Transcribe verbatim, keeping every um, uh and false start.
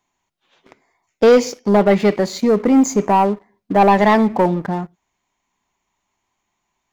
És la vegetació principal de la Gran Conca.